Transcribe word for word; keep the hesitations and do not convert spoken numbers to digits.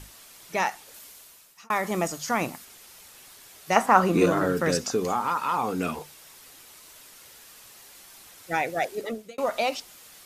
got hired him as a trainer. That's how he knew yeah, him I heard in the first that place. too. I, I I don't know. Right, right. I mean, they were actually